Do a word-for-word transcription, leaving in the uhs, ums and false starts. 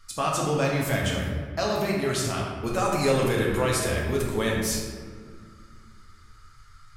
Spotsible Manufacturing. Elevate your style without the elevated price tag with Quince.